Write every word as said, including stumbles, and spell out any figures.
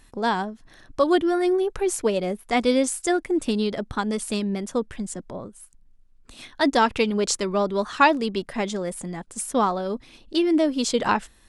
love, but would willingly persuade us that it is still continued upon the same mental principles. A doctrine which the world will hardly be credulous enough to swallow, even though he should offer